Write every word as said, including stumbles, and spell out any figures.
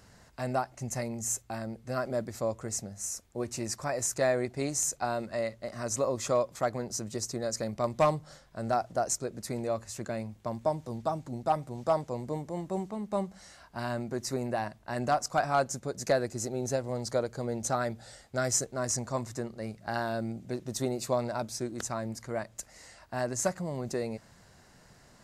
and that contains um, The Nightmare Before Christmas, which is quite a scary piece. Um, it, it has little short fragments of just two notes going bum bum, and that, that split between the orchestra going bum bum bum bum bum bum bum bum bum bum bum bum bum bum um, between that. And that's quite hard to put together because it means everyone's got to come in time nice, nice and confidently um, between each one, absolutely timed correct. Uh, the second one we're doing